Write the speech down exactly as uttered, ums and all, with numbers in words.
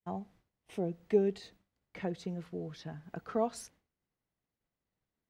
for a good coating of water across